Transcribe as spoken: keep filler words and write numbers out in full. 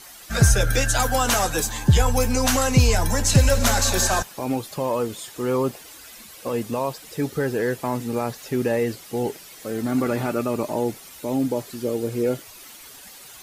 I said, bitch, I want all this. Young with new money, I'm rich and obnoxious. I almost thought I was screwed. I'd lost two pairs of earphones in the last two days, but I remembered I had a lot of old phone boxes over here.